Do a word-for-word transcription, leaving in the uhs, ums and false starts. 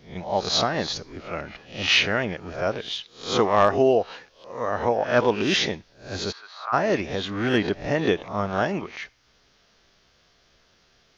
all the science that we've learned and sharing it with others. So our whole, our whole evolution as a society has really depended on language.